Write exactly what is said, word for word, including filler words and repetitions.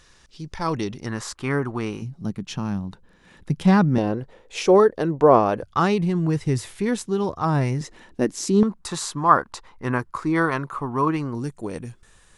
He pouted in a scared way like a child. The cabman, short and broad, eyed him with his fierce little eyes that seemed to smart in a clear and corroding liquid.